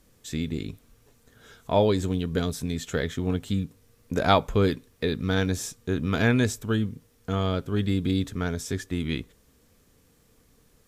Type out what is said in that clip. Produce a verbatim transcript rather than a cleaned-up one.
C D. Always when you're bouncing these tracks, you want to keep the output at minus at minus three uh three dB to minus six dB.